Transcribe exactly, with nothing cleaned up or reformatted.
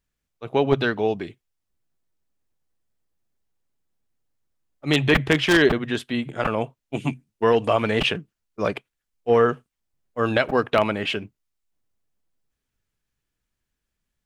Like, what would their goal be? I mean, big picture, it would just be, I don't know, world domination, like, or or network domination.